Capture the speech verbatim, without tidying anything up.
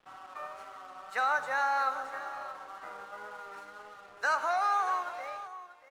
Georgia, the whole